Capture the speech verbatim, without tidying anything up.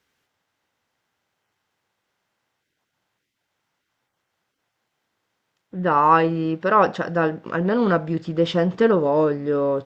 Dai, però cioè, dal- almeno una beauty decente lo voglio.